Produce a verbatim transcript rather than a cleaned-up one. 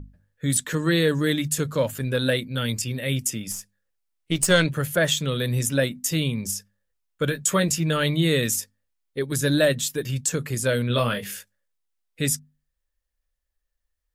whose career really took off in the late nineteen eighties. He turned professional in his late teens, but at twenty-nine years, it was alleged that he took his own life. His